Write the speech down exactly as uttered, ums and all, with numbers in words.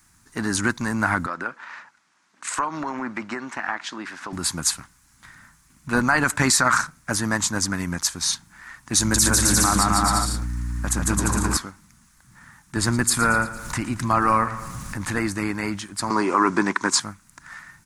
it is written in the Haggadah, from when we begin to actually fulfill this mitzvah. The night of Pesach, as we mentioned, has many mitzvahs. There's a mitzvah to eat matzah. That's a biblical mitzvah. There's a mitzvah to eat maror. In today's day and age, it's only a rabbinic mitzvah.